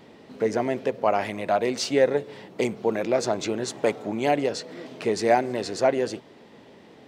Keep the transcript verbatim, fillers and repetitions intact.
precisamente para generar el cierre e imponer las sanciones pecuniarias que sean necesarias.